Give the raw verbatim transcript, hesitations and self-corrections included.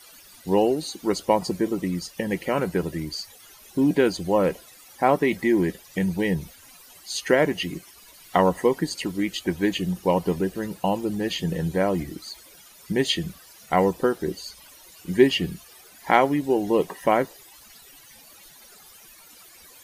Roles, responsibilities, and accountabilities. Who does what, how they do it, and when. Strategy. Our focus to reach the vision while delivering on the mission and values. Mission. Our purpose. Vision. How we will look five